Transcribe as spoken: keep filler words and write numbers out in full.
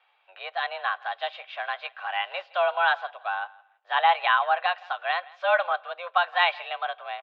गीत आनी नाचाच्या शिक्षणाची खऱ्यांनीच तळमळ आसा तुका जाल्यार ह्या वर्गाक सगळ्यांत चड म्हत्व दिवपाक जाय आशिल्लें मरे तुवें.